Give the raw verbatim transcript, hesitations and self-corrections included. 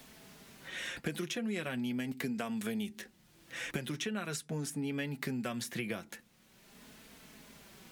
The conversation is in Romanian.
Pentru ce nu era nimeni când am venit? Pentru ce n-a răspuns nimeni când am strigat?